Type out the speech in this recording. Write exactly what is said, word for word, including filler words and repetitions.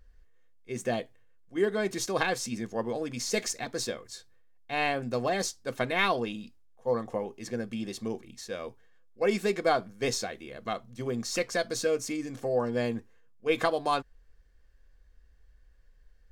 is that we are going to still have season four, but it'll only be six episodes. And the last, the finale, quote unquote, is going to be this movie. So what do you think about this idea, about doing six episodes season four and then wait a couple months?